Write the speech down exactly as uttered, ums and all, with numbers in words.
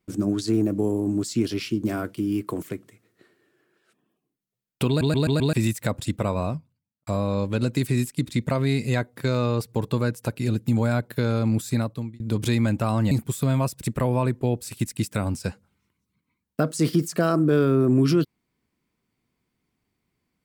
v nouzi nebo musí řešit nějaké konflikty. Tohle je fyzická příprava. Vedle té fyzické přípravy, jak sportovec, tak i elitní voják musí na tom být dobře i mentálně. Jakým způsobem vás připravovali po psychické stránce? Ta psychická, můžu